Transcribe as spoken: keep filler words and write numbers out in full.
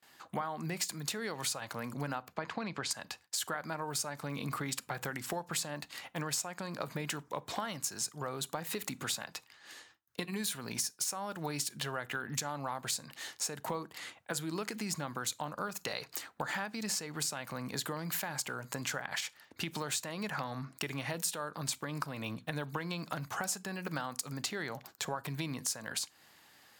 while mixed material recycling went up by twenty percent. Scrap metal recycling increased by thirty-four percent, and recycling of major appliances rose by fifty percent. In a news release, Solid Waste Director John Robertson said, quote, "As we look at these numbers on Earth Day, we're happy to say recycling is growing faster than trash. People are staying at home, getting a head start on spring cleaning, and they're bringing unprecedented amounts of material to our convenience centers."